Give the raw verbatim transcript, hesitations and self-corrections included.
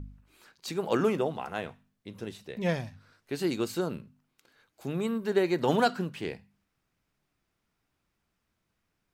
지금 언론이 너무 많아요. 인터넷 시대. 예. 그래서 이것은 국민들에게 너무나 큰 피해.